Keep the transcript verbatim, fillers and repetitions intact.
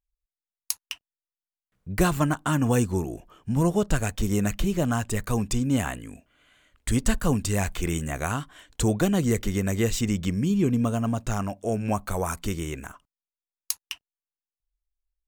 Governor Anne Waiguru, mũrogotaga kĩgĩna kĩigana atĩa kaunti-inĩ yanyu? Twĩta kaunti ya Kirinyaga, tũnganagia kĩgĩna gĩa ciringi mirioni magana matano o mwaka wa kĩgĩna.